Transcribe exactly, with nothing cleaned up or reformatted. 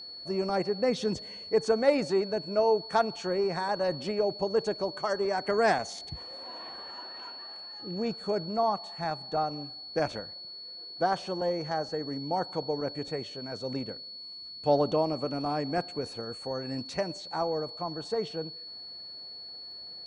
the United Nations. It's amazing that no country had a geopolitical cardiac arrest. We could not have done better. Bachelet has a remarkable reputation as a leader. Paula Donovan and I met with her for an intense hour of conversation